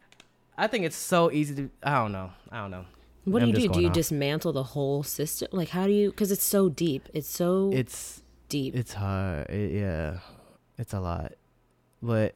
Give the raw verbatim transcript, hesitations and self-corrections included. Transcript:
I think it's so easy to, I don't know. I don't know. What do I'm you do? Do you off. dismantle the whole system? Like, how do you, because it's so deep. It's so it's deep. It's hard. It, yeah. It's a lot. But